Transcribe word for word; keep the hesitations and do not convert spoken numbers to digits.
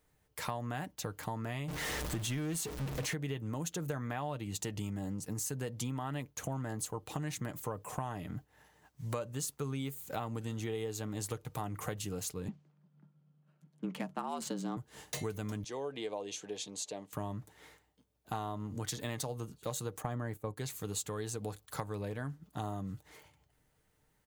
Calmet or Calme, the Jews attributed most of their maladies to demons and said that demonic torments were punishment for a crime. But this belief um, within Judaism is looked upon credulously. In Catholicism, where the majority of all these traditions stem from, um, which is and it's all the, also the primary focus for the stories that we'll cover later. Um,